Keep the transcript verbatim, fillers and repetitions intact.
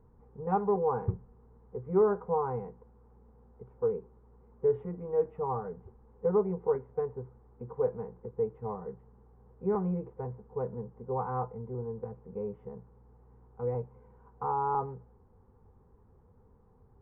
Number one, if you're a client, it's free. There should be no charge. They're looking for expensive equipment if they charge. You don't need expensive equipment to go out and do an investigation. Okay? Um,